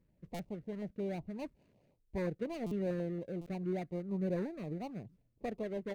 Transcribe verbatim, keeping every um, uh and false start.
estas selecciones que hacemos, ¿por qué no ha venido el, el candidato número uno, digamos? Porque desde